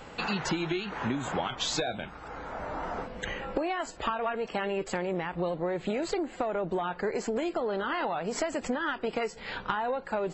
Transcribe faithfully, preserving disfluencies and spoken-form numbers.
E T V Newswatch seven. We asked Pottawatomie County Attorney Matt Wilbur if using photo blocker is legal in Iowa. He says it's not because Iowa Code